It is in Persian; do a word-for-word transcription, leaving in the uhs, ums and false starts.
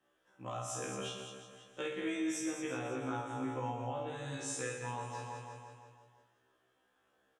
مؤثر باشه. تا که به این رسیدم که در مفهومی به عنوان صفات